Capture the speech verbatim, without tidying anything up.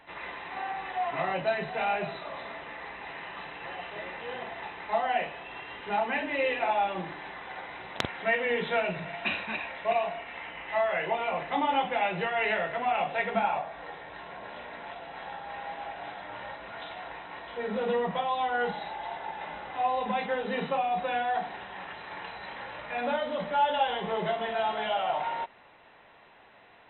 All right, thanks, guys. All right, now maybe, um, maybe you should, well, all right, well, come on up, guys. You're right here. Come on up. Take a bow. These are the rappellers, all the bikers you saw up there. And there's the skydiving crew coming down the aisle.